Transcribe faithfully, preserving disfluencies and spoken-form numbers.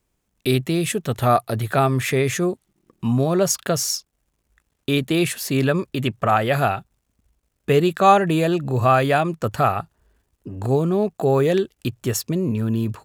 एतेषु तथा अधिकांशेषु मोलस्कस् एतेषु सीलम् इति प्रायः पेरिकार्डियल् गुहायां तथा गोनोकोएल् इत्यस्मिन् न्यूनीभूतम्।